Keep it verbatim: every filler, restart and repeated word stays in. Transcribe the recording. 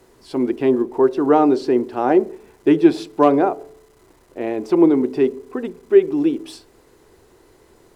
some of the kangaroo courts around the same time, they just sprung up. And some of them would take pretty big leaps.